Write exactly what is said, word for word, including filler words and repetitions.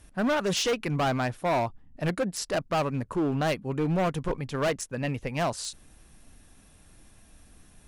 I'm rather shaken by my fall, and a good step out in the cool night will do more to put me to rights than anything else.